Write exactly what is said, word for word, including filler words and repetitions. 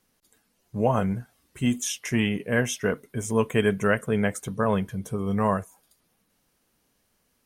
One, Peachtree Airstrip, is located directly next to Burlington to the north.